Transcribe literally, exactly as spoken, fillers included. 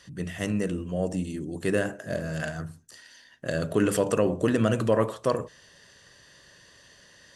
بنحن للماضي وكده. آه، آه، كل فترة وكل ما نكبر أكتر